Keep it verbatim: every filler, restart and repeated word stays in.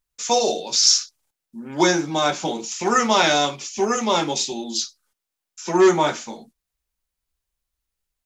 force with my form, through my arm, through my muscles, through my form.